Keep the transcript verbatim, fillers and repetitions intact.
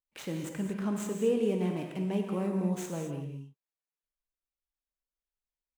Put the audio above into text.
Patients can become severely anemic and may grow more slowly.